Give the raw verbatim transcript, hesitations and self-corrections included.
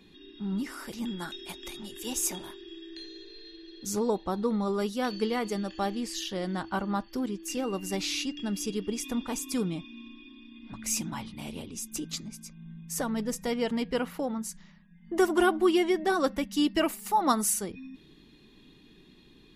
Ни хрена это не весело. Зло подумала я, глядя на повисшее на арматуре тело в защитном серебристом костюме. Максимальная реалистичность, самый достоверный перформанс. Да в гробу я видала такие перформансы.